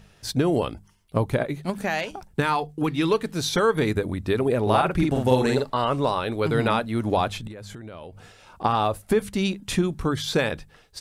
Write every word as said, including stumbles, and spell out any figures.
This new one, okay? Okay. Now, when you look at the survey that we did, and we had a lot of people voting online, whether mm-hmm. or not you would watch it, yes or no, uh, fifty-two percent